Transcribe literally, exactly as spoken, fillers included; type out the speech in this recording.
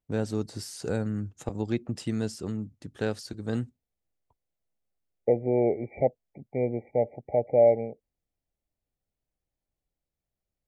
wer so das ähm, Favoritenteam ist, um die Playoffs zu gewinnen? Also ich habe mir das mal vor ein paar Tagen